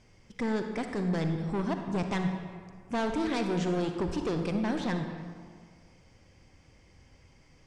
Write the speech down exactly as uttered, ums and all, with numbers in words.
cơ các cơn bệnh hô hấp gia tăng. Vào thứ Hai vừa rồi, Cục Khí tượng cảnh báo rằng